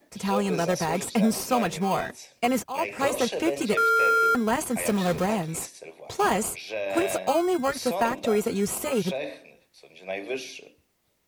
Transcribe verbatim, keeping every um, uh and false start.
Italian leather bags, and so much more. And is all priced at fifty to less than similar brands. Plus, Quince only works with factories that use safe.